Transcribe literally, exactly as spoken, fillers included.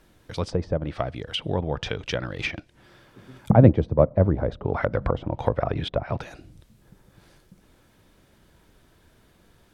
let's say seventy-five years, World War Two generation. I think just about every high school had their personal core values dialed in.